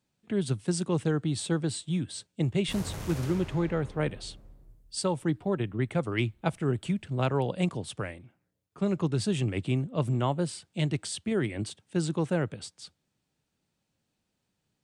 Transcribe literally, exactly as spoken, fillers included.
Factors of physical therapy service use in patients with rheumatoid arthritis. Self-reported recovery after acute lateral ankle sprain. Clinical decision-making of novice and experienced physical therapists.